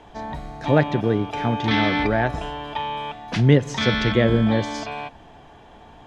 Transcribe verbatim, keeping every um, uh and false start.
collectively counting our breath, myths of togetherness,